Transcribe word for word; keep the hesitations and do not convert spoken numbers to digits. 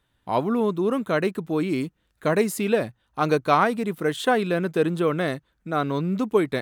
அவ்ளோ தூரம் கடைக்கு போயி கடைசில அங்க காய்கறி ஃப்ரெஷ்ஷா இல்லனு தெரிஞ்சோனே நான் நொந்து போயிட்டேன்.